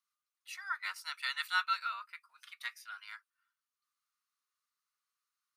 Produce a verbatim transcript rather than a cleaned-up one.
Sure, I got Snapchat. And if not, I'd be like, oh, okay, cool, we can keep texting on here.